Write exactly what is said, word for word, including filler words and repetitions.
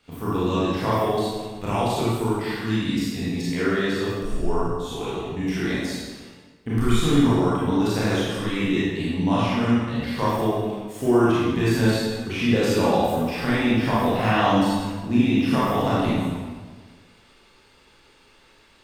for beloved truffles, but also for trees in these areas of poor soil nutrients. In pursuing her work, Melissa has created a mushroom and truffle foraging business where she does it all, from training truffle hounds, leading truffle hunting